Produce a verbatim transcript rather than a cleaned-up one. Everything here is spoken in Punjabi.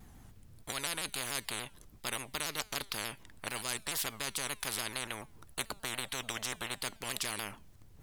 ਉਹਨਾਂ ਨੇ ਕਿਹਾ ਕਿ ਪਰੰਪਰਾ ਦਾ ਅਰਥ ਹੈ ਰਵਾਇਤੀ ਸੱਭਿਆਚਾਰਕ ਖਜ਼ਾਨੇ ਨੂੰ ਇੱਕ ਪੀੜ੍ਹੀ ਤੋਂ ਦੂਜੀ ਪੀੜ੍ਹੀ ਤੱਕ ਪਹੁੰਚਾਉਣਾ।